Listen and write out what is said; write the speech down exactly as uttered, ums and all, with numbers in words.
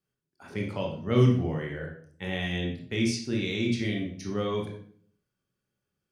I think called Road Warrior, and basically Adrian drove